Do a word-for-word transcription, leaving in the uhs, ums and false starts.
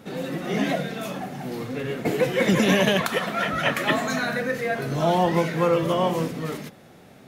Allah Akbar, Allah Akbar.